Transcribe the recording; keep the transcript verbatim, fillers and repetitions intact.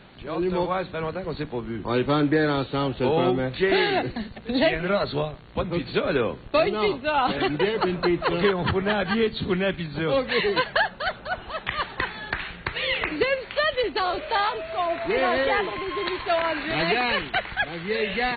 J'ai hâte de te voir, ça fait longtemps qu'on s'est pas vu. On va prendre bien ensemble, je te le promets. OK. Tu viendras ce soir. Pas une pizza, là. Pas une non. pizza. Une bière et une pizza. OK, on fournit la bière et tu fournis la pizza. OK. J'aime ça des ensembles qu'on fait yeah. dans le cadre des émissions en vie. Ma gang, ma vieille gang.